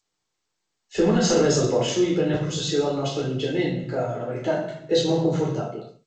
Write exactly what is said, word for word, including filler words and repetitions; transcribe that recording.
Fem una cervesa al porxo i prenem possessió del nostre allotjament, que, la veritat, és molt confortable.